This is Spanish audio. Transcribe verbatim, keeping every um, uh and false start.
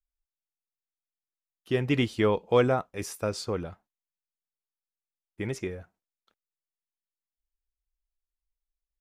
¿Quién dirigió Hola, ¿estás sola? ¿Tienes idea?